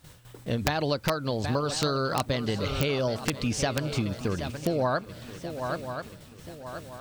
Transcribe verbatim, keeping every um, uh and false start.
In Battle of Cardinals, Mercer upended Hale fifty-seven to thirty-four.